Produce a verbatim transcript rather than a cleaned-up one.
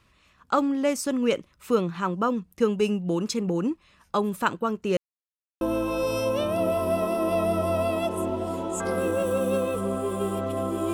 Ông Lê Xuân Nguyện, phường Hàng Bông, thương binh bốn trên bốn. Ông Phạm Quang Tiến,